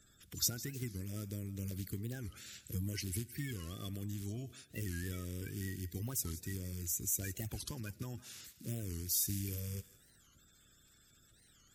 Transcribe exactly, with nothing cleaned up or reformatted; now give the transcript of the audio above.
pour s'intégrer dans la, dans, dans la vie communale. Euh, moi, je l'ai vécu euh, à mon niveau et, euh, et, et pour moi, ça a été, euh, ça, ça a été important. Maintenant, euh, c'est... Euh,